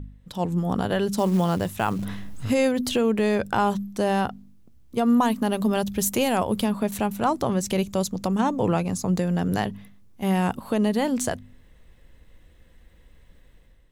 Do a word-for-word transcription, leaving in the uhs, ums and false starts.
tolv månader eller tolv månader fram. Hur tror du att eh, ja, marknaden kommer att prestera, och kanske framförallt om vi ska rikta oss mot de här bolagen som du nämner eh, generellt sett?